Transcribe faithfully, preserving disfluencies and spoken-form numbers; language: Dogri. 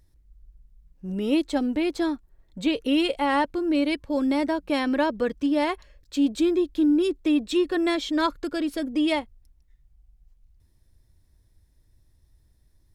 में चंभे च आं जे एह् ऐप मेरे फोनै दा कैमरा बरतियै चीजें दी किन्नी तेजी कन्नै शनाखत करी सकदी ऐ।